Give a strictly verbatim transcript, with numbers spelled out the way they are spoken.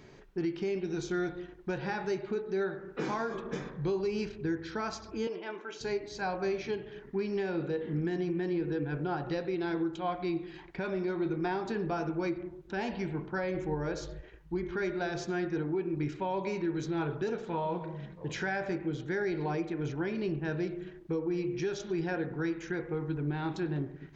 that he came to this earth, but have they put their heart, belief, their trust in him for salvation? We know that many, many of them have not. Debbie and I were talking, coming over the mountain. By the way, thank you for praying for us. We prayed last night that it wouldn't be foggy. There was not a bit of fog. The traffic was very light. It was raining heavy, but we just, we had a great trip over the mountain, and